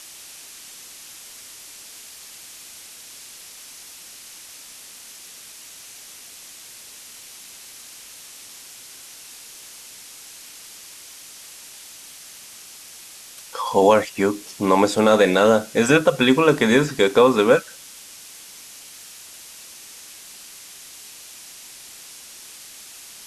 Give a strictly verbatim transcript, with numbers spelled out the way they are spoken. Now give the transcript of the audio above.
Howard Hughes, no me suena de nada. ¿Es de esta película que dices que acabas de ver?